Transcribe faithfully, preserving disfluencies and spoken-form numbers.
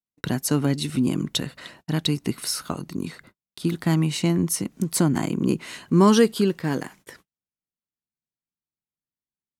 pracować w Niemczech, raczej tych wschodnich. Kilka miesięcy, co najmniej, może kilka lat.